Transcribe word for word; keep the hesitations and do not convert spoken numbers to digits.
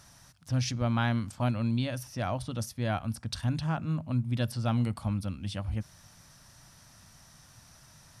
zum Beispiel bei meinem Freund und mir ist es ja auch so, dass wir uns getrennt hatten und wieder zusammengekommen sind und ich auch jetzt